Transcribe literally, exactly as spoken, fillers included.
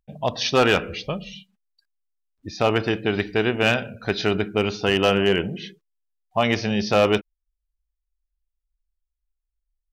atışlar yapmışlar. İsabet ettirdikleri ve kaçırdıkları sayılar verilmiş. Hangisinin isabet